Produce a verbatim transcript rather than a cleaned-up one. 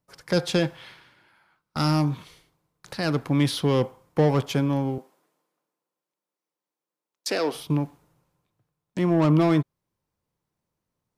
Така че а, трябва да помисля повече, но цялостно имало е много